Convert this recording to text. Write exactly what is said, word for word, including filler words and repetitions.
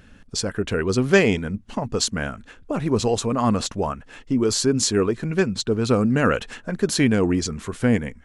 The secretary was a vain and pompous man, but he was also an honest one. He was sincerely convinced of his own merit, and could see no reason for feigning.